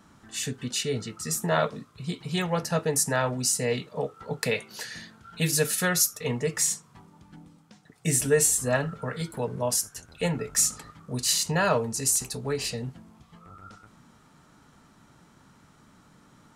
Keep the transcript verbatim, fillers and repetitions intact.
should be changed. It is now, here what happens now, we say, oh, okay, if the first index is less than or equal last index, which now in this situation